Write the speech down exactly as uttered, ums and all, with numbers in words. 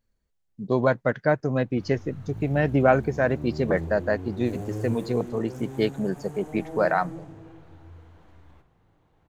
दो बार पटका तो मैं पीछे से, क्योंकि मैं दीवार के सारे पीछे बैठता था कि जो जिससे मुझे वो थोड़ी सी टेक मिल सके, पीठ को आराम हो।